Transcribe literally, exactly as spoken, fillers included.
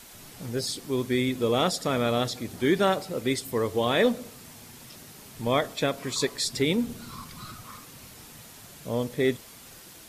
And this will be the last time I'll ask you to do that, at least for a while. Mark chapter sixteen, on page